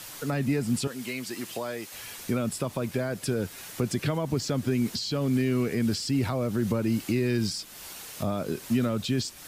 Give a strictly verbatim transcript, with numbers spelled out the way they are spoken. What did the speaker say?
certain ideas in certain games that you play, you know, and stuff like that. To, but to come up with something so new and to see how everybody is, uh, you know, just